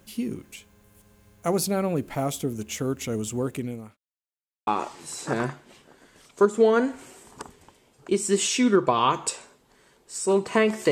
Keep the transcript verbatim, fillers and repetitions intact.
huge. I was not only pastor of the church, I was working in a... Uh, first one is the shooter bot. This little tank thing.